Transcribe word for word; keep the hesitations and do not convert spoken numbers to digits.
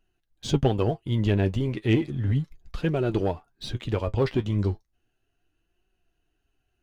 Cependant, Indiana Ding est, lui, très maladroit, ce qui le rapproche de Dingo.